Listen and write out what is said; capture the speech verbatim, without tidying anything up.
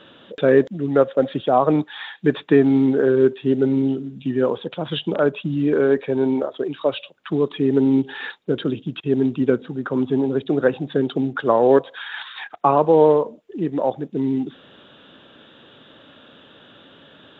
Seit nunmehr zwanzig Jahren mit den äh, Themen, die wir aus der klassischen I T äh, kennen, also Infrastrukturthemen, natürlich die Themen, die dazugekommen sind in Richtung Rechenzentrum, Cloud, aber eben auch mit einem